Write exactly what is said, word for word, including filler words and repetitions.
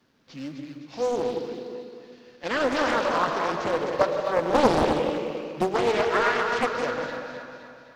Keep holy. And I don't know how the author intended, but for me, the way that I took it